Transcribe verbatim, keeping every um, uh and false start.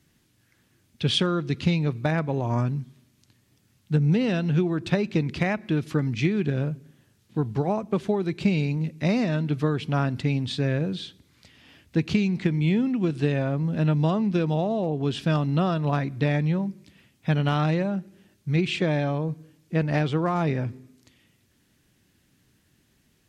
to serve the king of Babylon, the men who were taken captive from Judah were brought before the king, and, verse nineteen says, the king communed with them, and among them all was found none like Daniel, Hananiah, Mishael, and Azariah.